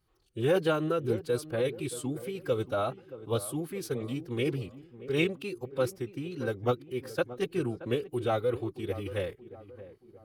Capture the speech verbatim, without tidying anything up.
यह जानना दिलचस्प है कि सूफ़ी कविता व सूफ़ी संगीत में भी प्रेम की उपस्थिति लगभग एक सत्य के रूप में उजागर होती रही है।